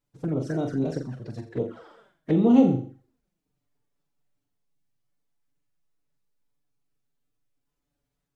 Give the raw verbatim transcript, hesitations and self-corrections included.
الفيلم بس انا للاسف مش متذكره. المهم،